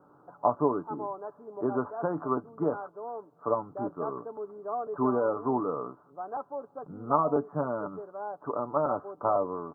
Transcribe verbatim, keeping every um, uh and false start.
Authority is a sacred gift from people to their rulers, not a chance to amass power